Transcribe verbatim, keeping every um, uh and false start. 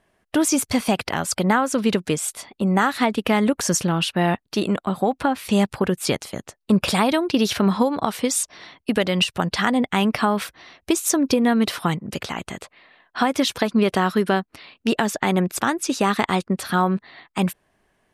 Du siehst perfekt aus, genauso wie du bist, in nachhaltiger Luxus-Loungewear, die in Europa fair produziert wird. In Kleidung, die dich vom Homeoffice über den spontanen Einkauf bis zum Dinner mit Freunden begleitet. Heute sprechen wir darüber, wie aus einem zwanzig Jahre alten Traum ein